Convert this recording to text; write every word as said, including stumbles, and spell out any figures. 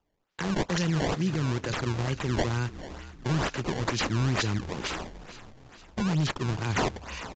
Auch seine Schwiegermutter von weitem sah, richtete er sich mühsam auf. Er war nicht überrascht,